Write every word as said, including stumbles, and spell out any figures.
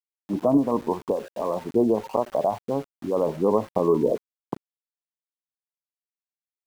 i tant era el porquet a les velles fa carasses i a les joves fa l'ullet.